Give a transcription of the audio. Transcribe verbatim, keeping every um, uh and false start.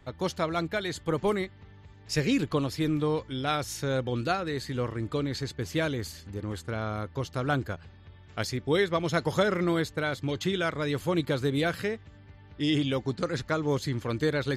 Costa Blanca les propone seguir conociendo las bondades y los rincones especiales de nuestra Costa Blanca. Así pues, vamos a coger nuestras mochilas radiofónicas de viaje y Locutores Calvos Sin Fronteras les